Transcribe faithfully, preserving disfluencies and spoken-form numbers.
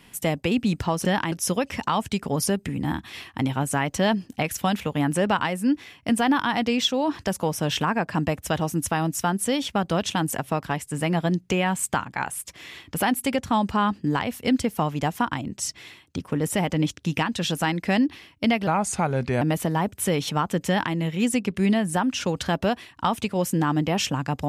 der Babypause ein Zurück auf die große Bühne. An ihrer Seite Ex-Freund Florian Silbereisen. In seiner A R D-Show Das große Schlager-Comeback zweitausendzweiundzwanzig war Deutschlands erfolgreichste Sängerin der Stargast. Das einstige Traumpaar live im T V wieder vereint. Die Kulisse hätte nicht gigantischer sein können. In der Glashalle der Messe Leipzig wartete eine riesige Bühne samt Showtreppe auf die großen Namen der Schlagerbranche.